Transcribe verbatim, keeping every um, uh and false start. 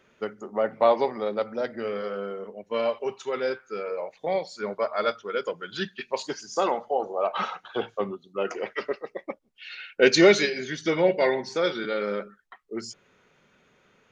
Bah, par exemple, la, la blague, euh, on va aux toilettes euh, en France et on va à la toilette en Belgique, parce que c'est sale en France, voilà. La fameuse blague. Et tu vois, j'ai, justement, en parlant de ça, j'ai la, aussi